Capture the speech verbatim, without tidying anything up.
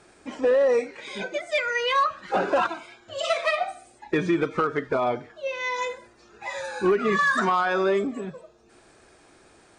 Fake. Is it real? Yes. Is he the perfect dog? Yes. Look, he's smiling.